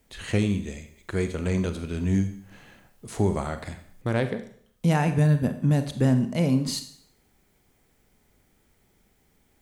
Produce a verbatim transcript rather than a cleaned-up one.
Geen idee. Ik weet alleen dat we er nu voor waken. Marijke? Ja, ik ben het met Ben eens.